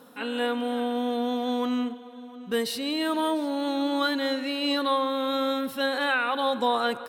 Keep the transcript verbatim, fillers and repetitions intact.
يعلمون بشيرا ونذيرا فأعرض أكثر